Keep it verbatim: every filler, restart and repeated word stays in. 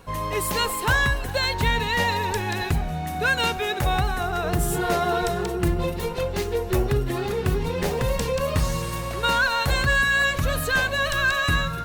İstesen de geri dönebilmezsen,